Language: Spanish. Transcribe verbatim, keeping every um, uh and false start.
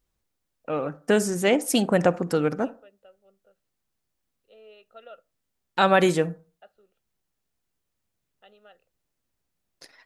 Oh, entonces, ¿eh? cincuenta puntos, ¿verdad? Cincuenta puntos. Eh, color, Amarillo. azul, animal,